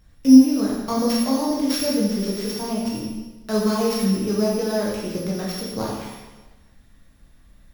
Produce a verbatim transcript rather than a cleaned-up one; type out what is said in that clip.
In Europe, almost all the disturbances of society arise from the irregularities of domestic life.